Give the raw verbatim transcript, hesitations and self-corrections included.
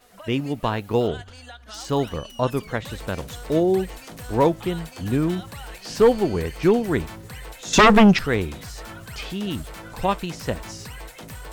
They will buy gold, silver, other precious metals, old, broken, new, silverware, jewelry, serving trays, tea, coffee sets,